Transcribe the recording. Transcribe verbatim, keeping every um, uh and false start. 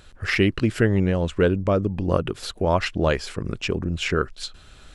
her shapely fingernails reddened by the blood of squashed lice from the children's shirts.